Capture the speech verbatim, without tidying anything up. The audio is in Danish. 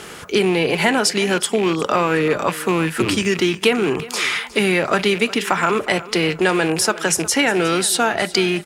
end, end han også lige havde troet, og, og få, få kigget det igennem. Og det er vigtigt for ham, at når man så præsenterer noget, så er det